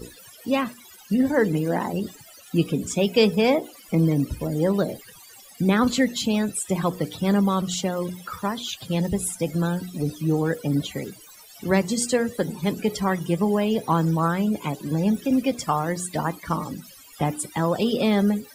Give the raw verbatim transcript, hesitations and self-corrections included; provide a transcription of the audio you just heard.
Yeah, you heard me right. You can take a hit and then play a lick. Now's your chance to help the Canna Mom Show crush cannabis stigma with your entry. Register for the Hemp Guitar giveaway online at lamkin guitars dot com. That's L A M